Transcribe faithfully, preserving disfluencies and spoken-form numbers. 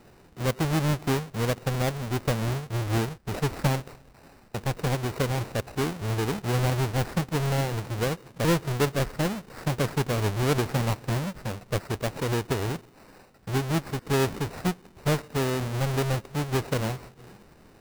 la pénibilité de la promenade des familles, du jeu, et c'est simple. C'est pas qu'il y aura des salons de papier, vous voyez, et on arrivera simplement au Québec avec une belle passerelle, sans passer par le bureau de Saint-Martin, sans passer par sur l'autoroute. Le but, c'est que ce site reste une emblématique de salon.